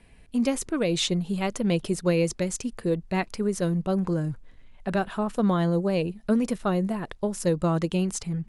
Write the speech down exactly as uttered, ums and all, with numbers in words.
In desperation, he had to make his way as best he could back to his own bungalow, about half a mile away, only to find that also barred against him.